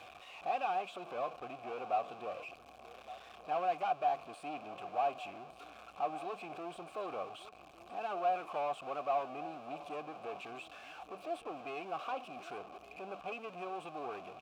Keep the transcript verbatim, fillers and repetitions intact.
and I actually felt pretty good about the day. Now, when I got back this evening to write you, I was looking through some photos, and I ran across one of our many weekend adventures, with this one being a hiking trip in the Painted Hills of Oregon.